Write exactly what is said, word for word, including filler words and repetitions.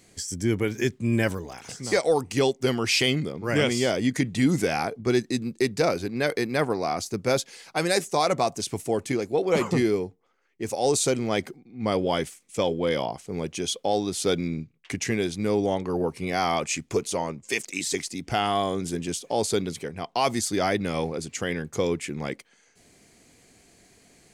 to do, but it never lasts. No. Yeah, or guilt them or shame them. Right. Yes. I mean, yeah, you could do that, but it it, it does. It never it never lasts. The best. I mean, I've thought about this before too. Like, what would I do if all of a sudden, like, my wife fell way off and like just all of a sudden Katrina is no longer working out. She puts on fifty, sixty pounds and just all of a sudden doesn't care. Now, obviously, I know as a trainer and coach and like